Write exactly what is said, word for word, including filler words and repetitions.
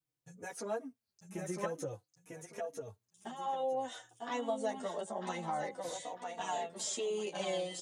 Next one. Kinsey Kelto. Kinsey Kelto. Oh, I love that girl with all my heart. Um, she is